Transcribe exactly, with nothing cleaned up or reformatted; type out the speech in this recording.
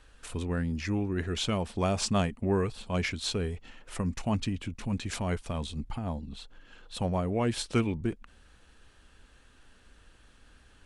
was wearing jewellery herself last night worth, I should say, from twenty to twenty-five thousand pounds. So my wife's little bit